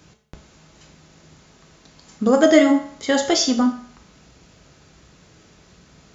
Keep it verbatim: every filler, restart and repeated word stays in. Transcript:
Благодарю. Все, спасибо.